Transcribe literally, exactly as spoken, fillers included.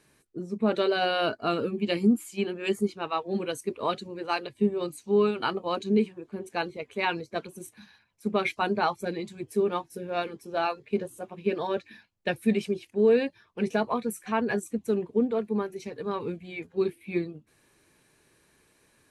super dolle äh, irgendwie dahin ziehen und wir wissen nicht mal warum. Oder es gibt Orte, wo wir sagen, da fühlen wir uns wohl und andere Orte nicht und wir können es gar nicht erklären. Und ich glaube, das ist super spannend, da auch seine Intuition auch zu hören und zu sagen, okay, das ist einfach hier ein Ort, da fühle ich mich wohl. Und ich glaube auch, das kann, also es gibt so einen Grundort, wo man sich halt immer irgendwie wohlfühlen